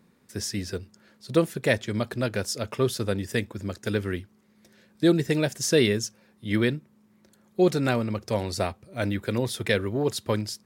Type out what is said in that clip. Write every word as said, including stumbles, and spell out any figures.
this season, so don't forget your McNuggets are closer than you think with McDelivery. The only thing left to say is, you in? Order now in the McDonald's app, and you can also get rewards points